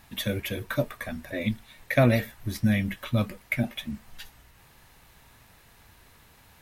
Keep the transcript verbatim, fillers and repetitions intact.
the Toto Cup campaign, Califf was named club captain.